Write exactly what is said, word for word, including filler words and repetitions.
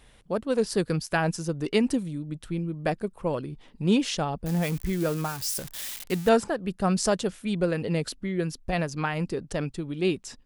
What were the circumstances of the interview between Rebecca Crawley, nee sharp, and her imperial master? It does not become such a feeble and inexperienced pen as mine to attempt to relate.